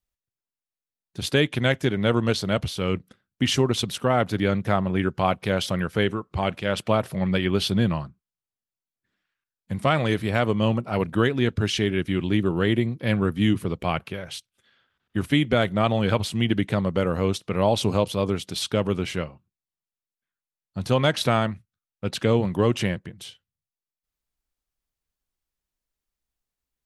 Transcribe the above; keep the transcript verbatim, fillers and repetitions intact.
To stay connected and never miss an episode, be sure to subscribe to the Uncommon Leader podcast on your favorite podcast platform that you listen in on. And finally, if you have a moment, I would greatly appreciate it if you would leave a rating and review for the podcast. Your feedback not only helps me to become a better host, but it also helps others discover the show. Until next time, let's go and grow champions.